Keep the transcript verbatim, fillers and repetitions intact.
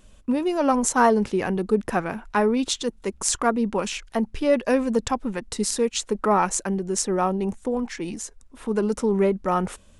Moving along silently under good cover, I reached a thick, scrubby bush and peered over the top of it to search the grass under the surrounding thorn trees for the little red-brown